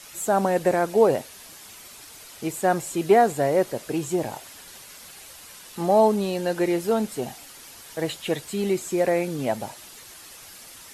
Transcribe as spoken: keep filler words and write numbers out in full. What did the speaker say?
самое дорогое, и сам себя за это презирал. Молнии на горизонте расчертили серое небо.